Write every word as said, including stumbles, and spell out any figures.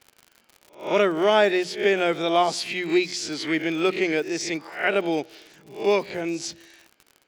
What a ride it's been over the last few weeks as we've been looking at this incredible book. And